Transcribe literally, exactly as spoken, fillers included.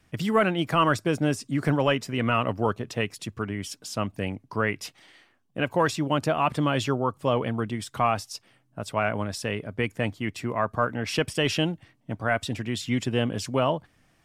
If you run an e-commerce business, you can relate to the amount of work it takes to produce something great. And of course, you want to optimize your workflow and reduce costs. That's why I want to say a big thank you to our partner, ShipStation, and perhaps introduce you to them as well.